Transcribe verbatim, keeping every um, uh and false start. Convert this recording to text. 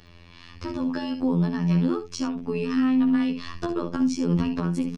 Theo thống kê của Ngân hàng Nhà nước, trong quý hai năm nay, tốc độ tăng trưởng thanh toán dịch